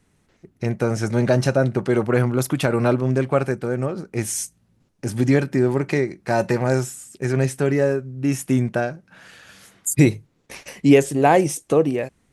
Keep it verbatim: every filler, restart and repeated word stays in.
Entonces no engancha tanto, pero por ejemplo escuchar un álbum del Cuarteto de Nos es, es muy divertido porque cada tema es, es una historia distinta. Sí, y es la historia.